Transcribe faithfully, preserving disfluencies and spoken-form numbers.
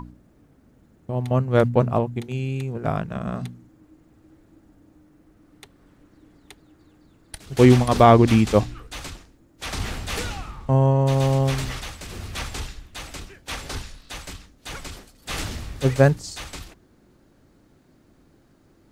Common weapon alchemy. Wala na. Ito yung mga bago dito. Um, events.